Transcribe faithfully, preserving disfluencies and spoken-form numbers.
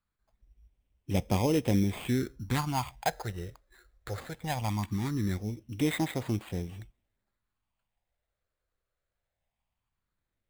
La parole est à Monsieur Bernard Accoyer pour soutenir l'amendement numéro deux cent soixante-seize.